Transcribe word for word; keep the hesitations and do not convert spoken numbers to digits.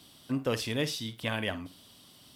就是咧时行念。